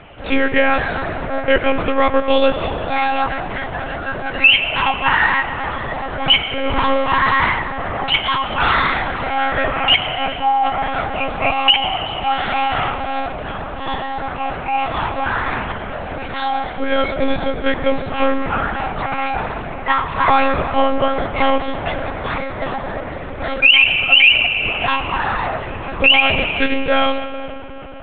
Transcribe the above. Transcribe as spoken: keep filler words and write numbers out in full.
Tear gas. Here comes the rubber bullets. We have innocent victims from fire on the county. The line is sitting down.